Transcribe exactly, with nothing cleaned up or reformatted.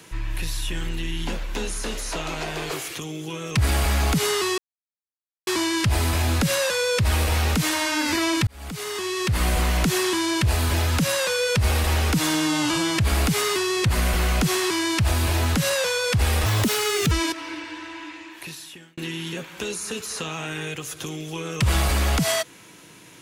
'Cause you're on the opposite side of the world. Cause you're on the opposite side of the world.